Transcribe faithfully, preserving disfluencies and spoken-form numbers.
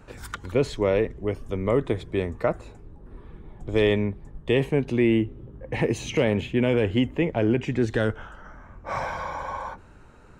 this way with the motors being cut, then definitely it's strange. You know the heat thing? I literally just go